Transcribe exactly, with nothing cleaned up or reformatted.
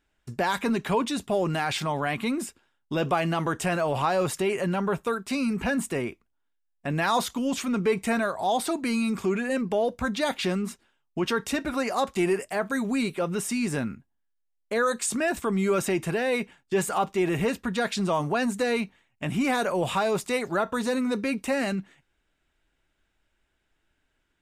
Back in the coaches poll national rankings, led by number ten Ohio State and number thirteen Penn State. And now schools from the Big Ten are also being included in bowl projections, which are typically updated every week of the season. Eric Smith from U S A Today just updated his projections on Wednesday, and he had Ohio State representing the Big Ten